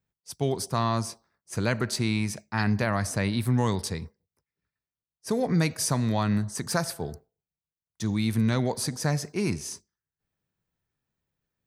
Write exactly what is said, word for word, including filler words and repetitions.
sports stars, celebrities, and dare I say, even royalty. So what makes someone successful? Do we even know what success is?